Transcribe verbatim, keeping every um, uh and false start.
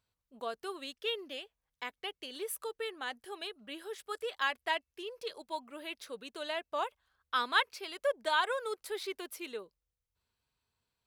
গত উইকেণ্ডে একটা টেলিস্কোপের মাধ্যমে বৃহস্পতি আর তার তিনটে উপগ্রহের ছবি তোলার পর আমার ছেলে তো দারুণ উচ্ছ্বসিত ছিল।